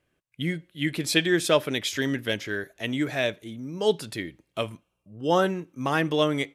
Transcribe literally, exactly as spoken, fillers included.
You you consider yourself an extreme adventurer, and you have a multitude of one mind-blowing